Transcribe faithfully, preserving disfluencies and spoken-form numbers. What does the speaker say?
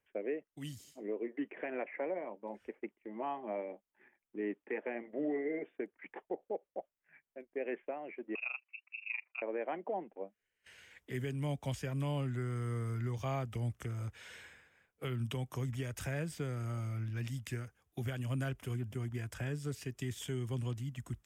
vous savez. Oui. Le rugby craint la chaleur, donc effectivement, euh, les terrains boueux, c'est plutôt intéressant, je dirais, faire des rencontres. Événement concernant le, le R A, donc, euh, euh, donc rugby à treize, euh, la Ligue Auvergne-Rhône-Alpes de, de rugby à treize, c'était ce vendredi du,